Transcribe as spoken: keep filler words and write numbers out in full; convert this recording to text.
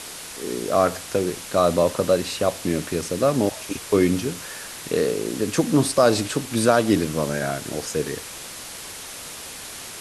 E, artık tabii galiba o kadar iş yapmıyor piyasada ama o çocuk oyuncu. E, çok nostaljik, çok güzel gelir bana yani o seri.